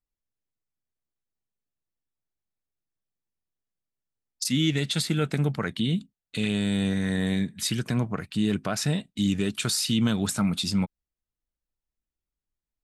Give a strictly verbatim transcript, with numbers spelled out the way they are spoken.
Sí, de hecho sí lo tengo por aquí. Eh, sí lo tengo por aquí el pase y de hecho sí me gusta muchísimo.